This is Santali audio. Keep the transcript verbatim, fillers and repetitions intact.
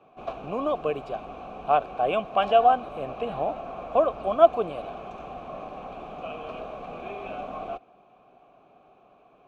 ᱱᱩᱱᱟᱹᱜ ᱵᱟᱹᱲᱤᱡᱟ ᱟᱨ ᱛᱟᱭᱚᱢ ᱯᱟᱸᱡᱟᱣᱟᱱ ᱮᱱᱛᱮ ᱦᱚᱸ ᱦᱚᱲ ᱚᱱᱟ ᱠᱚ ᱧᱮᱞᱟ।